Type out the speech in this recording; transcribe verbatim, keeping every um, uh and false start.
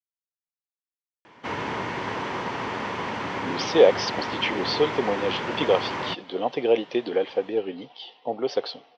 Le séax constitue le seul témoignage épigraphique de l'intégralité de l'alphabet runique anglo-saxon.